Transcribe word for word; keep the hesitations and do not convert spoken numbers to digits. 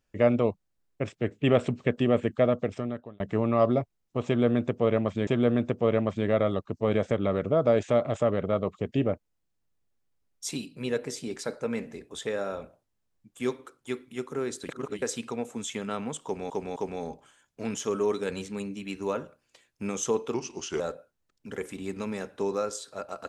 agregando perspectivas subjetivas de cada persona con la que uno habla, posiblemente podríamos, lleg- posiblemente podríamos llegar a lo que podría ser la verdad, a esa, a esa verdad objetiva. Sí, mira que sí, exactamente. O sea, yo, yo, yo creo esto, yo creo que así como funcionamos como, como, como un solo organismo individual, nosotros, o sea, refiriéndome a todas, a, a-